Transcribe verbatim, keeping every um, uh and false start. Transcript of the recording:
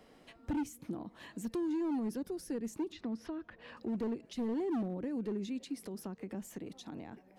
Pristno. Zato uživamo in zato se resnično vsak, udele, če le more, udeleži čisto vsakega srečanja.